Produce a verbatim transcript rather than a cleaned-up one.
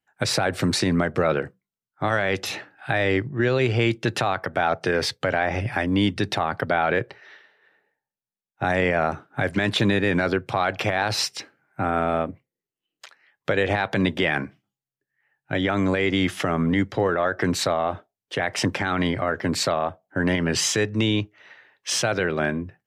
aside from seeing my brother. All right. I really hate to talk about this, but I, I need to talk about it. I, uh, I've mentioned it in other podcasts, uh, but it happened again. A young lady from Newport, Arkansas, Jackson County, Arkansas. Her name is Sydney Sutherland.